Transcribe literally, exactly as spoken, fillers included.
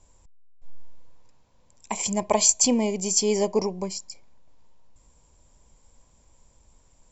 афина прости моих детей за грубость